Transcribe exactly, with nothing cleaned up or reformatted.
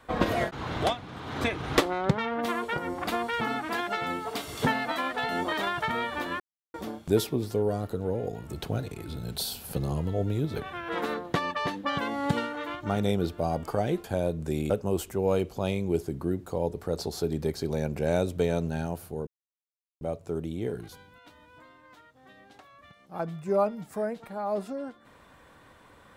One, two. This was the rock and roll of the twenties, and it's phenomenal music. My name is Bob Crite. Had the utmost joy playing with a group called the Pretzel City Dixieland Jazz Band now for about thirty years. I'm John Frank Hauser.